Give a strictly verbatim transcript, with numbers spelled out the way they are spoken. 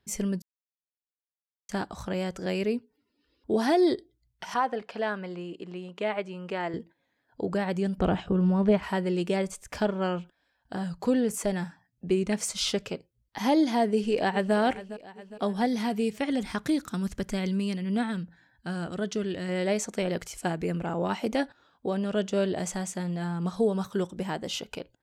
يصير متزوج أخريات غيري؟ وهل هذا الكلام اللي اللي قاعد ينقال وقاعد ينطرح والمواضيع هذا اللي قاعد تتكرر كل سنة بنفس الشكل، هل هذه أعذار أو هل هذه فعلا حقيقة مثبتة علميا أنه نعم رجل لا يستطيع الاكتفاء بامرأة واحدة وأنه رجل أساسا ما هو مخلوق بهذا الشكل؟